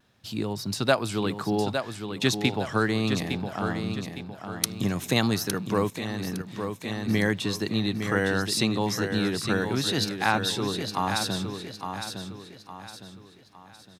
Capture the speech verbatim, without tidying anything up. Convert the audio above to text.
heals, and so that was really cool. So that was really just cool. people hurting, just people hurting, um, just people hurting. You know, families that are broken, and that are broken, marriages that needed prayer, singles that needed prayer. It was just absolutely awesome, awesome, awesome.